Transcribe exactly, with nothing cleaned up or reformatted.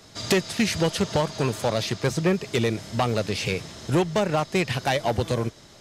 তেত্রিশ বছর পর কোন ফরাসি প্রেসিডেন্ট এলেন বাংলাদেশে। রোববার রাতে ঢাকায় অবতরণ